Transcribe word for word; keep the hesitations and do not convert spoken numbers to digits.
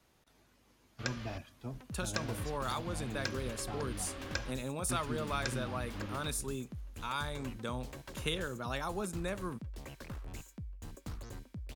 Roberto. Touched on before, I wasn't that great at sports, and and once I realized that, like, honestly, I don't care about, like, I was never